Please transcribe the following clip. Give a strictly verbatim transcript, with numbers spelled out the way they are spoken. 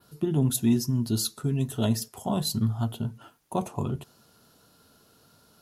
Das Bildungswesen des Königreichs Preußen hatte Gotthold